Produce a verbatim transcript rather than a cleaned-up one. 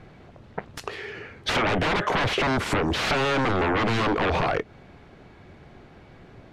So I got a question from Sam in Meridian, Ohio.